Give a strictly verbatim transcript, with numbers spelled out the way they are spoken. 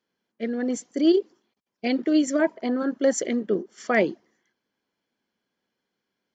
N one is three. N two is what? N one plus N two, five.